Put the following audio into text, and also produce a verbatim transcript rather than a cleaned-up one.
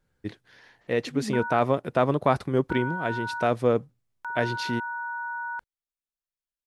É tipo assim, eu tava, eu tava no quarto com meu primo, a gente tava. A gente